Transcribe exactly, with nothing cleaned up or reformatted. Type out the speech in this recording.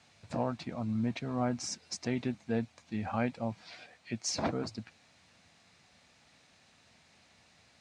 Authority on Meteorites stated that the height of its first appearance